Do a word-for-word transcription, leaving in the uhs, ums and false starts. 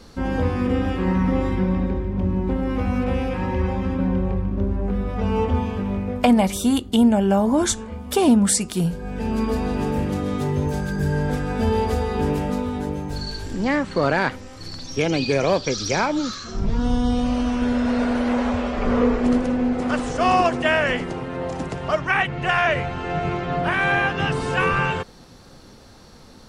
Εν αρχή είναι ο λόγος και η μουσική. Μια φορά και έναν καιρό, παιδιά μου, a sword day, a red day, and the sun.